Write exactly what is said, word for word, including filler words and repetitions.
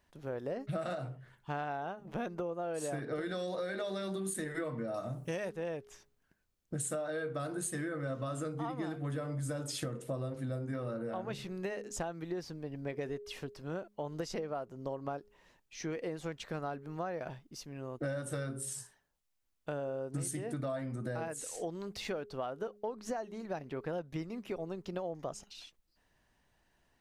böyle. Ha, Ha, ben de ona öyle se- yaptım. öyle ol- öyle olay olduğumu seviyorum ya. Evet, evet. Mesela evet, ben de seviyorum ya. Bazen biri gelip Ama hocam güzel tişört falan filan diyorlar ama yani. şimdi sen biliyorsun benim Megadeth tişörtümü. Onda şey vardı, normal şu en son çıkan albüm var ya, ismini unuttum. Evet, evet. Ee, The Sick, The neydi? Dying, The Dead. Ha, onun tişörtü vardı. O güzel değil bence o kadar. Benimki onunkine on basar.